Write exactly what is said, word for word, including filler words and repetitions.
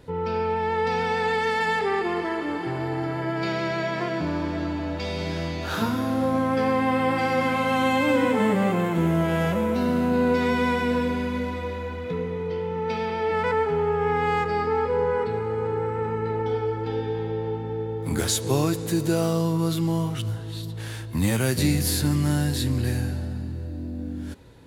Господь, Ты дал возможность мне родиться на земле.